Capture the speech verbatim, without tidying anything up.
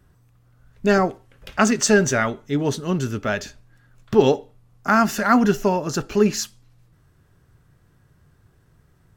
Now, as it turns out, he wasn't under the bed. But I, th- I would have thought as a police